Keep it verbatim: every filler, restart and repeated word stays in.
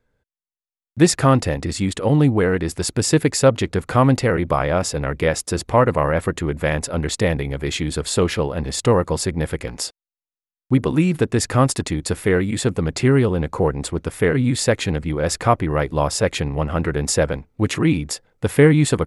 This content is used only where it is the specific subject of commentary by us and our guests as part of our effort to advance understanding of issues of social and historical significance. We believe that this constitutes a fair use of the material in accordance with the Fair Use section of U S Copyright Law Section one hundred seven, which reads, "The fair use of a